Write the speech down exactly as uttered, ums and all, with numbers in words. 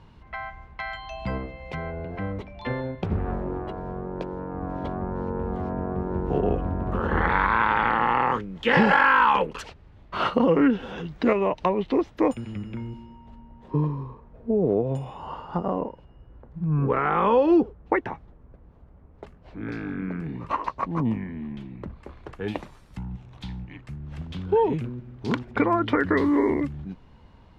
Get out! Oh, damn, I was just... Uh... Oh, how... Well? Wait up. Hmm. Hmm. And... Oh, can I take a...